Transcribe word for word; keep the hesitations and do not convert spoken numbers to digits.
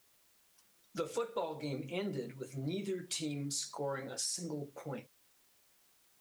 The football game ended with neither team scoring a single point.